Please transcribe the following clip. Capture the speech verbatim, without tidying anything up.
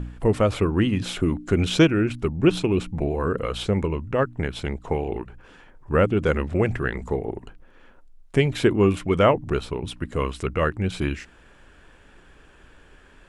Professor Rees, who considers the bristleless boar a symbol of darkness and cold, rather than of winter and cold, thinks it was without bristles because the darkness is